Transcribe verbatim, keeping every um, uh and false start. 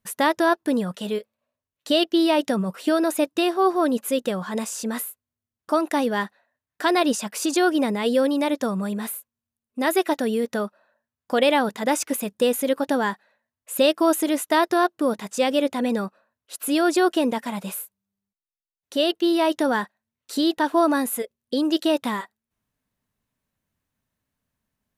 スタートアップにおける ケーピーアイ と目標の設定方法についてお話しします。今回はかなり杓子定規な内容になると思います。なぜかというと、これらを正しく設定することは、成功するスタートアップを立ち上げるための必要条件だからです。ケーピーアイ とは、キーパフォーマンスインディケーター。